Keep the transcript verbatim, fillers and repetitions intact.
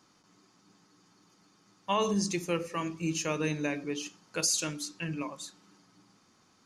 All these differ from each other in language, customs, and laws.